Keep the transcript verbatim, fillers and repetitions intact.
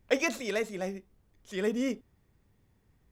ไอ้เงี้ยสีอะไรสีอะไรสีอะไรดี